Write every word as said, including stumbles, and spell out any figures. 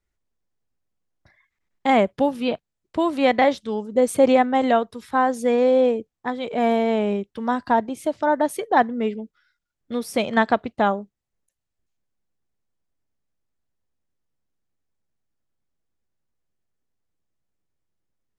É, por via, por via das dúvidas, seria melhor tu fazer, a gen- é, tu marcar de ser fora da cidade mesmo, no, cen- na capital.